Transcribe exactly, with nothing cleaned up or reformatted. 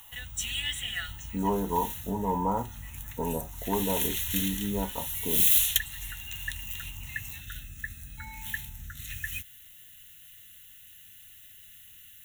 Luego uno más en la escuela de Silvia Pastel.